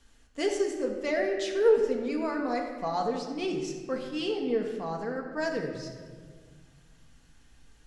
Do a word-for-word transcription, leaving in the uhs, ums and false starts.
This is the very truth, and you are my father's niece, for he and your father are brothers.